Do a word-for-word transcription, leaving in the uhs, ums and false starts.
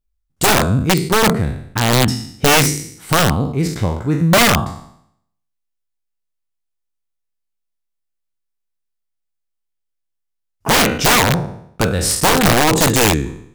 Tom is broken and his funnel is clogged with mud. Great job, but there's still more to do.